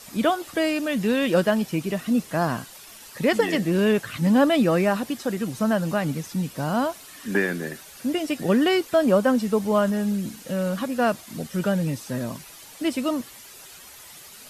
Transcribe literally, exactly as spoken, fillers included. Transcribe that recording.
이런 프레임을 늘 여당이 제기를 하니까 그래서 네. 이제 늘 가능하면 여야 합의 처리를 우선하는 거 아니겠습니까? 네네. 근데 이제 원래 있던 여당 지도부와는 어, 합의가 뭐 불가능했어요. 근데 지금